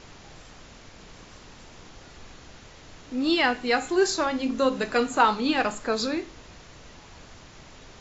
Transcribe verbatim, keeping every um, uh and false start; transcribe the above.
Нет, я слышу анекдот до конца, мне расскажи.